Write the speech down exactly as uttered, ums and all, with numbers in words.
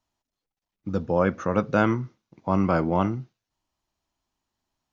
The boy prodded them, one by one.